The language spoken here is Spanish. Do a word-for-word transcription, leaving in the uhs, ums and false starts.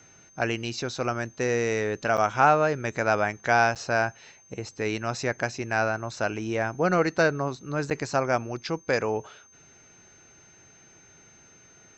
Al inicio solamente trabajaba y me quedaba en casa, este, y no hacía casi nada, no salía. Bueno, ahorita no, no es de que salga mucho, pero